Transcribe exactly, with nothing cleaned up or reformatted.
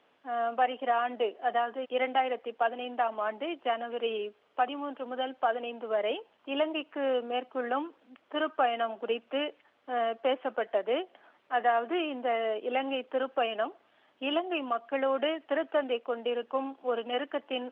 வருகிற ஆண்டு, அதாவது இரண்டாயிரத்தி பதினைந்தாம் ஆண்டு ஜனவரி பதிமூன்று முதல் பதினைந்து வரை இலங்கைக்கு மேற்கொள்ளும் திருப்பயணம் குறித்து பேசப்பட்டது. அதாவது இந்த இலங்கை திருப்பயணம் இலங்கை மக்களோடு திருத்தந்தை கொண்டிருக்கும் ஒரு நெருக்கத்தின்